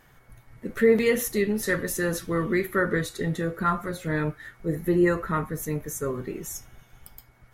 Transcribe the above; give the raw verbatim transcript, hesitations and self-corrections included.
The previous student services were refurbished into a conference room with video conferencing facilities.